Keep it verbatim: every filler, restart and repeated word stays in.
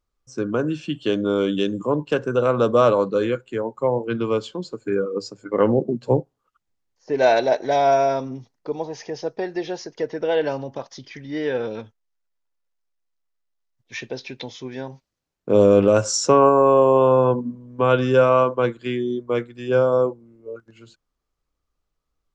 C'est magnifique. Il y a une, il y a une grande cathédrale là-bas, alors d'ailleurs qui est encore en rénovation, ça fait, euh, ça fait vraiment longtemps. C'est la, la, la... Comment est-ce qu'elle s'appelle déjà cette cathédrale? Elle a un nom particulier. euh, Je sais pas si tu t'en souviens. Euh, la Saint Maria Magri, Maglia, ou, euh, je sais